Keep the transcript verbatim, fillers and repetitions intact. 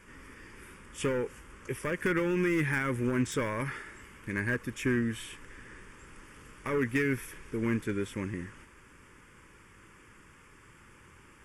So if I could only have one saw and I had to choose, I would give the win to this one here.